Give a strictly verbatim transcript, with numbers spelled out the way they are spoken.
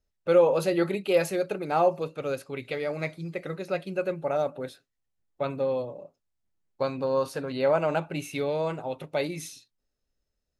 Pero, o sea, yo creí que ya se había terminado, pues, pero descubrí que había una quinta, creo que es la quinta temporada, pues, cuando, cuando se lo llevan a una prisión a otro país.